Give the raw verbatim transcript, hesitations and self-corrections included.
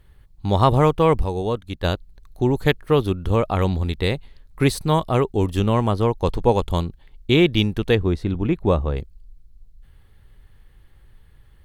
মহাভাৰতৰ ভগৱদ্ গীতাত কুৰুক্ষেত্ৰ যুদ্ধৰ আৰম্ভণিতে কৃষ্ণ আৰু অৰ্জুনৰ মাজৰ কথোপকথন এই দিনটোতে হৈছিল বুলি কোৱা হয়।